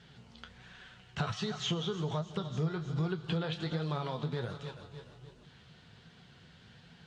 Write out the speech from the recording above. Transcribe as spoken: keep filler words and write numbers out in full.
Taqsid so'zi lug'atda bo'lib bo'lib to'lash degan ma'noda beradi.